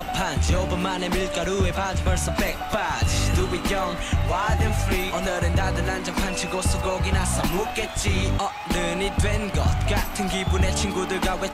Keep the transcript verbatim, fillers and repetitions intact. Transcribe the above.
반지 오 분 만에 밀가루에 바지 벌써 백바지 Do it young, wild and free 오늘은 다들 난장판 치고 소고기나 싸먹겠지 어른이 된 것 같은 기분에 친구들과 외